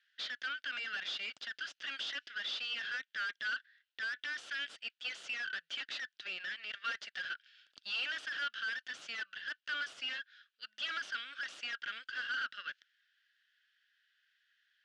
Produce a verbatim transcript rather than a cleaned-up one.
शततमे वर्षे चतुस्त्रिंशत् वर्षीयः टाटा टाटा सन्स् इत्यस्य अध्यक्षत्वेन निर्वाचितः, येन सह भारतस्य बृहत्तमस्य उद्यमसमूहस्य प्रमुखः अभवत्।